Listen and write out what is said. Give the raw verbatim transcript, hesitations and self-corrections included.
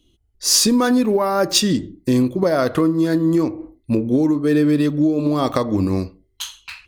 Simanyi lwaki enkuba yatonnya nnyo mu gw'olubereberye gw'omwaka guno.